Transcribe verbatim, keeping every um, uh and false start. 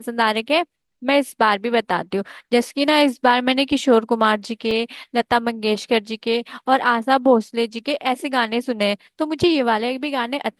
पसंद आ रहे के मैं इस बार भी बताती हूँ। जैसे कि ना इस बार मैंने किशोर कुमार जी के, लता मंगेशकर जी के और आशा भोसले जी के ऐसे गाने सुने हैं, तो मुझे ये वाले भी गाने